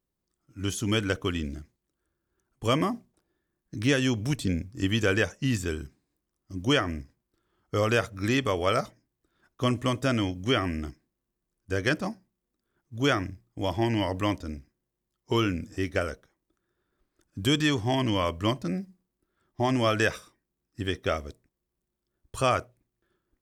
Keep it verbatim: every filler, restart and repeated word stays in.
Le sommet de la colline. Brama, Giaio Boutin, évite à l'air Isel. Guern, ur l'air gleb a wala, quand plantano Guern. Dagentan? Guern, wa han war blanten. Oln e galak. Deudeo han war blanten, han war l'air, ive kavet. Prat,